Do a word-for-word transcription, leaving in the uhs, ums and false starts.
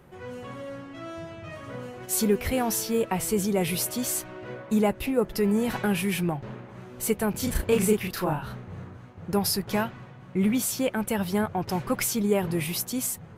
Si le créancier a saisi la justice, il a pu obtenir un jugement. C'est un titre exécutoire. Dans ce cas, l'huissier intervient en tant qu'auxiliaire de justice